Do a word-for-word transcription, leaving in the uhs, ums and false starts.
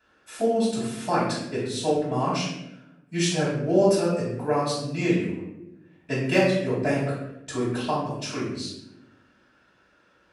Forced to fight in salt marsh, you should have water and grass near you, and get your bank to a clump of trees.